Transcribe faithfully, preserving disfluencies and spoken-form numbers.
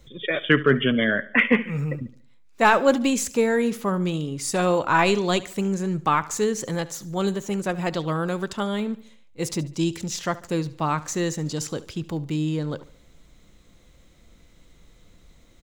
super generic. Mm-hmm. That would be scary for me. So I like things in boxes, and that's one of the things I've had to learn over time is to deconstruct those boxes and just let people be and let